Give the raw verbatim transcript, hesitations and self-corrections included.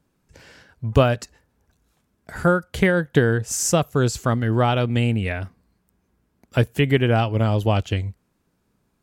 But her character suffers from erotomania. I figured it out when I was watching.